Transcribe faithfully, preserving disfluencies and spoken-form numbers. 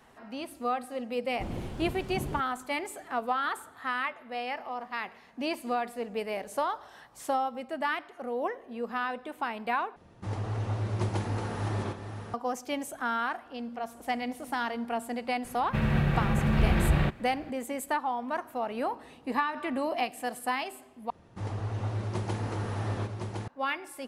these words will be there. If it is past tense, uh, was, had, were or had, these words will be there. So, so with that rule you have to find out questions are in sentences are in present tense or past tense. Then this is the homework for you. You have to do exercise one six